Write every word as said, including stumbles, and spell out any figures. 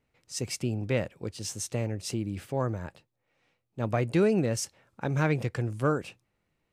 sixteen bit, which is the standard C D format. Now by doing this, I'm having to convert